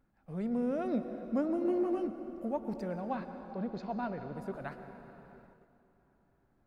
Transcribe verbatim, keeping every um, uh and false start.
เฮ้ยมึงมึงมึงมึงมึงมึงกูว่ากูเจอแล้วว่ะตัวนี้กูชอบมากเลยเดี๋ยวกูไปซื้อกันนะ